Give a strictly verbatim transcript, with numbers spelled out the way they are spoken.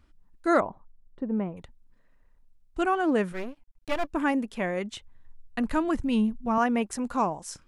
"Girl," to the maid, "put on a livery, get up behind the carriage, and come with me while I make some calls."